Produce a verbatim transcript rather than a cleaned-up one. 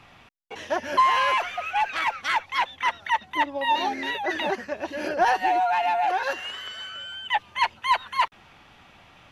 Por favor.